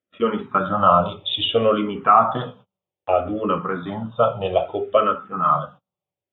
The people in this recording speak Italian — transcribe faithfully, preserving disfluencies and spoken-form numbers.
Le competizioni stagionali si sono limitate ad una presenza nella Coppa nazionale.